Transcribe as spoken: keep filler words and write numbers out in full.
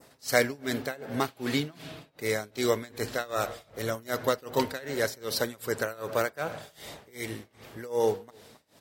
salud mental masculino, que antiguamente estaba en la unidad cuatro con Cari y hace dos años fue trasladado para acá. El, lo